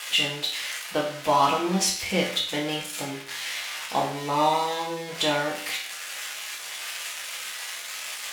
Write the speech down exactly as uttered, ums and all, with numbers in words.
imagined the bottomless pit beneath them, a long, dark